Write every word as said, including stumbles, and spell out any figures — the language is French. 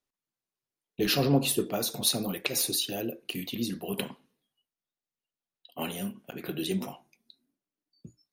Les changements qui se passent concernant les classes sociales qui utilisent le breton. En lien avec le deuxième point.